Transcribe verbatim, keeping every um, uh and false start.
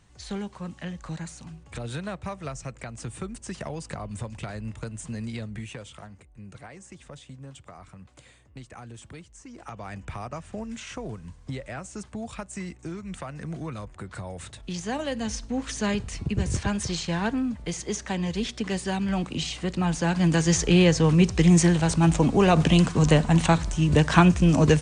Solo con el corazón. Grażyna Pawlas hat ganze fünfzig Ausgaben vom Kleinen Prinzen in ihrem Bücherschrank in dreißig verschiedenen Sprachen. Nicht alle spricht sie, aber ein paar davon schon. Ihr erstes Buch hat sie irgendwann im Urlaub gekauft. Ich sammle das Buch seit über zwanzig Jahren. Es ist keine richtige Sammlung. Ich würde mal sagen, das ist eher so Mitbringsel, was man von Urlaub bringt oder einfach die Bekannten oder